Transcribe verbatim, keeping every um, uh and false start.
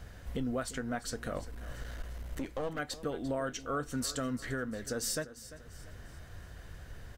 in western Mexico. The Olmecs built large earth and stone pyramids as set